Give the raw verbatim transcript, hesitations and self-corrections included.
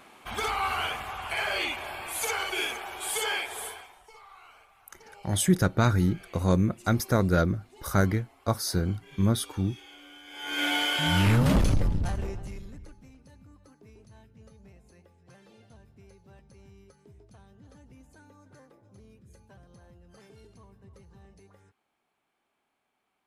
Ensuite à Paris, Rome, Amsterdam, Prague, Horsen, Moscou.